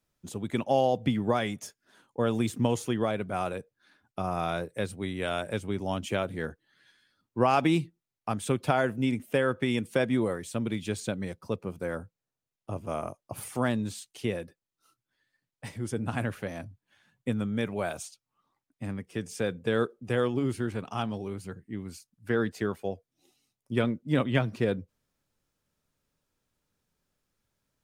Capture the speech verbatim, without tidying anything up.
so we can all be right, or at least mostly right about it, uh, as we uh, as we launch out here. Robbie, I'm so tired of needing therapy in February. Somebody just sent me a clip of their of a, a friend's kid who's a Niner fan in the Midwest, and the kid said they're they're losers and I'm a loser. He was very tearful, young you know young kid.